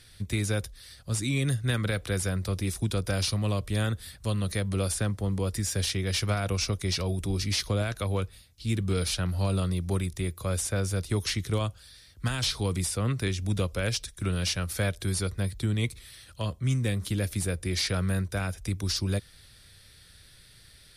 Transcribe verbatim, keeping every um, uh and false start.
Intézet. Az én nem reprezentatív kutatásom alapján vannak ebből a szempontból tisztességes városok és autós iskolák, ahol hírből sem hallani borítékkal szerzett jogsikra, máshol viszont, és Budapest különösen fertőzöttnek tűnik, a mindenki lefizetéssel ment át típusú le-